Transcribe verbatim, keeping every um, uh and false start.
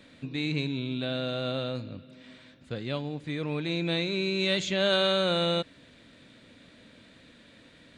به الله فيغفر لمن يشاء